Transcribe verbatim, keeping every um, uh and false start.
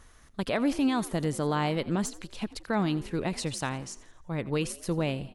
Like everything else that is alive, it must be kept growing through exercise, or it wastes away.